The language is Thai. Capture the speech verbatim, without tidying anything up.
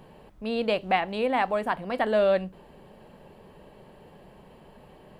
มีเด็กแบบนี้แหละบริษัทถึงไม่เจริญ